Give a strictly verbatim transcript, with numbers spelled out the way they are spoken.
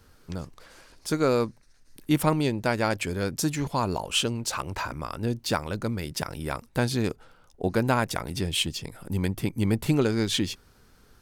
那这个一方面大家觉得这句话老生常谈嘛，那讲了跟没讲一样。但是我跟大家讲一件事情，你们听，你们听了这个事情，